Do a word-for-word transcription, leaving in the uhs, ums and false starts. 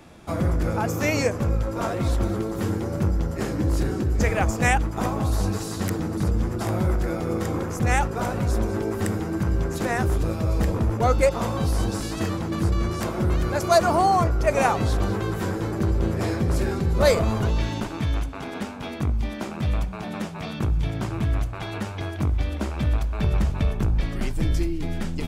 I see you. Check it out. Snap. Snap. Snap. Work it. Let's play the horn. Check it out. Play it. Breathing deep, you